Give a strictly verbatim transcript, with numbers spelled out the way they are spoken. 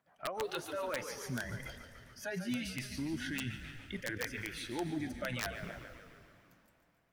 А вот оставайся с нами. Садись и слушай, и тогда тебе все будет понятно.